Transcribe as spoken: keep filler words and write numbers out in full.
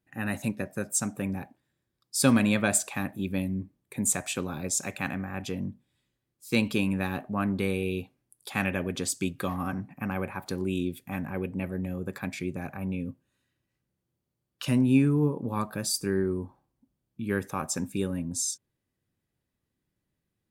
And I think that that's something that so many of us can't even conceptualize. I can't imagine thinking that one day Canada would just be gone and I would have to leave and I would never know the country that I knew. Can you walk us through your thoughts and feelings?